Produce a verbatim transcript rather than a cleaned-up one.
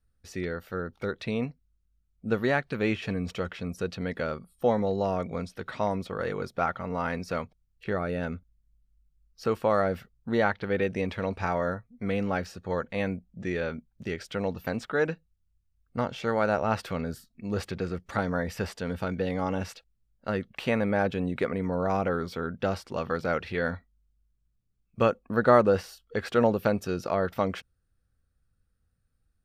here for thirteen. The reactivation instruction said to make a formal log once the comms array was back online, so here I am. So far I've reactivated the internal power, main life support, and the, uh, the external defense grid. Not sure why that last one is listed as a primary system, if I'm being honest. I can't imagine you get many marauders or dust lovers out here. But regardless, external defenses are functional.